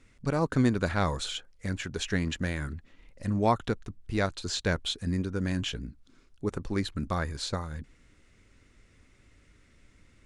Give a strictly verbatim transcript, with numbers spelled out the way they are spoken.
"But I'll come into the house," answered the strange man, and walked up the piazza steps and into the mansion, with a policeman by his side.